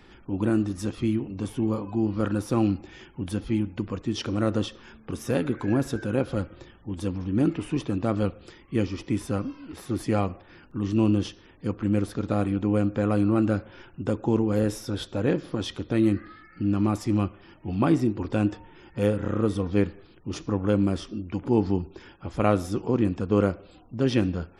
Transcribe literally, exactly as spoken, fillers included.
o grande desafio da sua governação. O desafio do Partido dos Camaradas prossegue com essa tarefa, o desenvolvimento sustentável e a justiça social. Luís Nunes é o primeiro secretário do M P L A em Luanda, de acordo a essas tarefas que têm na máxima o mais importante é resolver os problemas do povo, a frase orientadora da agenda